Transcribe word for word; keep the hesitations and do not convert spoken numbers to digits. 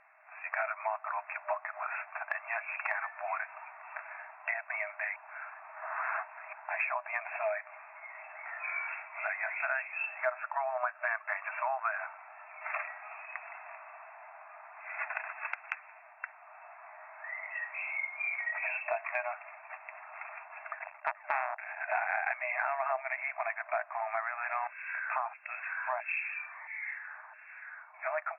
Se got a mother off your bucket list, then yes, you can't afford it. Airbnb. I showed the inside. Uh, yesterday, you gotta scroll on my fan page, it's all there. Just that dinner. Uh, I mean, I don't know how I'm gonna eat when I get back home, I really don't. Pasta, fresh. I like